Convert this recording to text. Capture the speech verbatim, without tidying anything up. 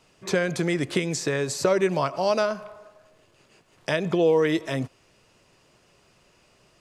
Turned to me, the king says, so did my honor and glory and